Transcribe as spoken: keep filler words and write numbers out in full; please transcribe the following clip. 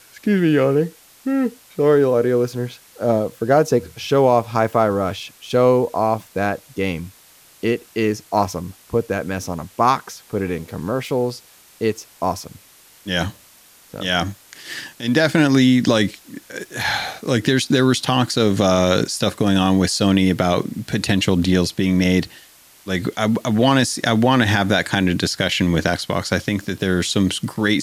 Excuse me, yawning. Sorry, audio listeners. Uh, for God's sake, show off Hi-Fi Rush. Show off that game. It is awesome. Put that mess on a box. Put it in commercials. It's awesome. Yeah. So. Yeah. And definitely, like, like there's there was talks of uh, stuff going on with Sony about potential deals being made. Like, I want to I want to have that kind of discussion with Xbox. I think that there's some great